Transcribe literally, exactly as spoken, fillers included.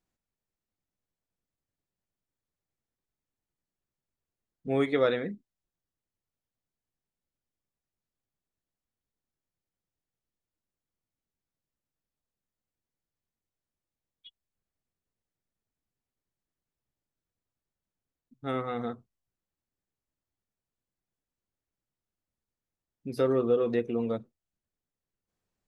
Movie के बारे में। हाँ हाँ हाँ। जरूर जरूर देख लूंगा।